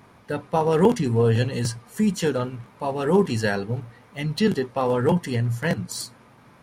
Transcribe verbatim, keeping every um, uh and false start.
The Pavarotti version is featured on Pavarotti's album "Entitled Pavarotti and Friends".